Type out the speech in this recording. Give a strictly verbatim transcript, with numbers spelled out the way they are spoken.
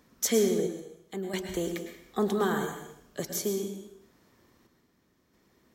teulu, enwedig, ond mae y tŷ.